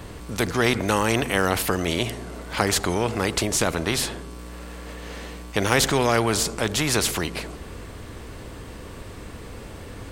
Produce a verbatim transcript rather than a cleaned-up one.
the grade nine era for me, high school, nineteen seventies. In high school, I was a Jesus freak.